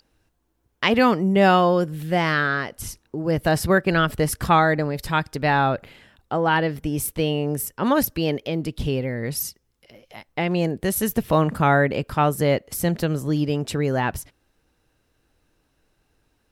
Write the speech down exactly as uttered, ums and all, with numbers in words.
I don't know that with us working off this card, and we've talked about a lot of these things almost being indicators. I mean, this is the phone card. It calls it symptoms leading to relapse.